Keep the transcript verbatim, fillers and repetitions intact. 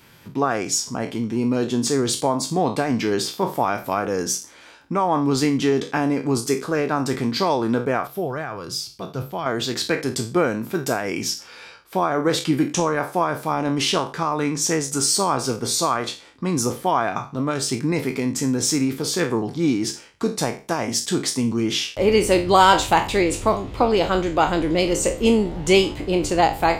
blaze, making the emergency response more dangerous for firefighters. No one was injured and it was declared under control in about four hours, but the fire is expected to burn for days. Fire Rescue Victoria firefighter Michelle Carling says the size of the site means the fire, the most significant in the city for several years, could take days to extinguish. It is a large factory. It's pro- probably one hundred by one hundred metres in deep into that factory.